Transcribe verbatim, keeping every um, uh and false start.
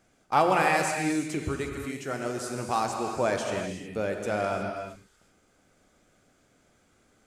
I want to ask you to predict the future. I know this is an impossible question, but um,